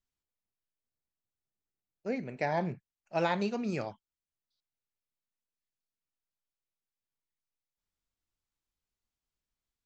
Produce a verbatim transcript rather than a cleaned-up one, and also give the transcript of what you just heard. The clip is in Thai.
เอ้ยเหมือนกันเออร้านนี้ก็มีเหรอ